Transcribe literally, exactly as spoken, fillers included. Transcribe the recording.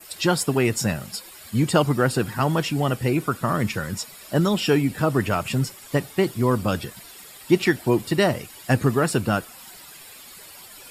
It's just the way it sounds. You tell Progressive how much you want to pay for car insurance, and they'll show you coverage options that fit your budget. Get your quote today at progressive dot com.